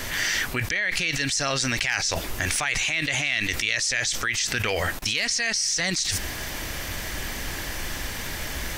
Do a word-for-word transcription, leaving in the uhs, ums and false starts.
would barricade themselves in the castle and fight hand-to-hand if the S S breached the door. The S S sensed